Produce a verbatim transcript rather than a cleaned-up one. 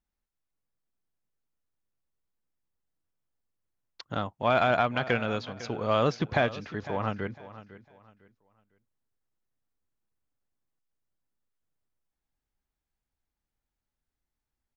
Oh, well, I, I'm not gonna know this one. So uh, let's do pageantry for one hundred.